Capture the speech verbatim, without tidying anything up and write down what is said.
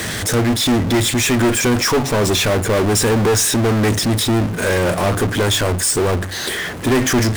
tabii ki geçmişe götüren çok fazla şarkı var. Mesela en basitinden Metin iki'nin e, arka plan şarkısı bak. Direkt çocuk